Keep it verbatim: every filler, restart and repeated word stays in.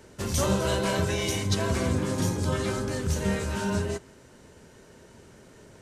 Toda la dicha del mundo yo te entregaré.